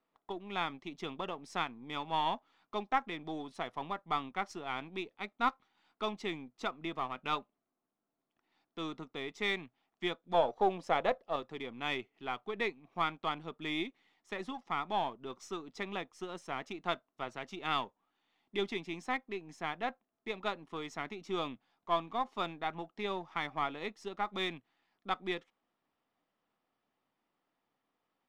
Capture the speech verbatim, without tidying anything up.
cũng làm thị trường bất động sản méo mó, công tác đền bù giải phóng mặt bằng các dự án bị ách tắc, công trình chậm đi vào hoạt động. Từ thực tế trên, việc bỏ khung giá đất ở thời điểm này là quyết định hoàn toàn hợp lý, sẽ giúp phá bỏ được sự chênh lệch giữa giá trị thật và giá trị ảo. Điều chỉnh chính sách định giá đất tiệm cận với giá thị trường còn góp phần đạt mục tiêu hài hòa lợi ích giữa các bên, đặc biệt